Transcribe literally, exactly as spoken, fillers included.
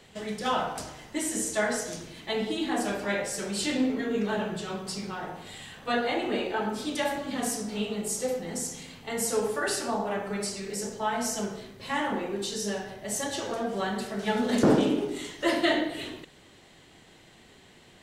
Every dog. This is Starsky, and he has arthritis, so we shouldn't really let him jump too high. But anyway, um, he definitely has some pain and stiffness. And so first of all, what I'm going to do is apply some Panaway, which is an essential oil blend from Young Living.